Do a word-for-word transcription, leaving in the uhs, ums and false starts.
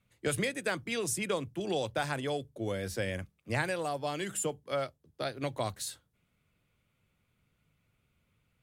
Jos mietitään Bill Sidon tuloa tähän joukkueeseen, niin hänellä on vaan yksi, äh, tai no kaksi.